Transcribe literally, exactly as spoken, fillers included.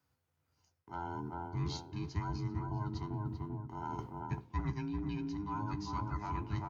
Uh, there's details in the bulletin. Uh, everything you need to know except for how to do